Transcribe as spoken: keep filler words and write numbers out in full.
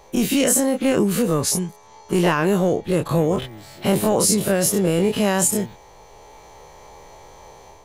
I firserne bliver Uffe voksen. Det lange hår bliver kort. Han får sin første mandekæreste.